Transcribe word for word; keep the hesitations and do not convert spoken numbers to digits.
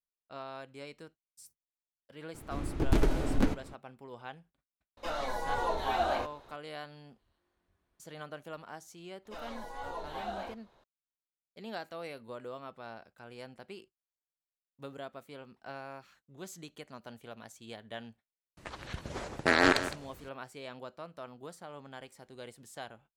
Eee, dia itu s rilis tahun sembilan sembilan belas delapan puluhan. Nah, kalau kalian sering nonton film Asia tuh kan, eee, kalian mungkin ini nggak tahu ya gua doang apa kalian, tapi beberapa film eee, gue sedikit nonton film Asia dan semua film Asia yang gua tonton, gue selalu menarik satu garis besar,